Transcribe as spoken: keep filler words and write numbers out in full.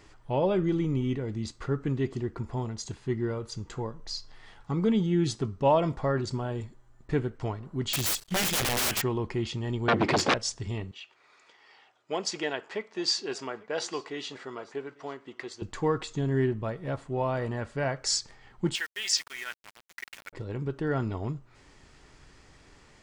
All I really need are these perpendicular components to figure out some torques. I'm going to use the bottom part as my pivot point, which is usually my natural location anyway because that's the hinge. Once again, I picked this as my best location for my pivot point because the torques generated by F Y and F X, which are basically unknown, you could calculate them, but they're unknown.